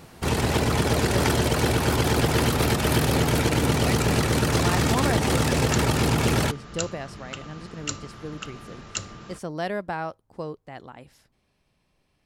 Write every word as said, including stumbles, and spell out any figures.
Dope ass writer, and I'm just going to read this really briefly. It's a letter about, quote, that life.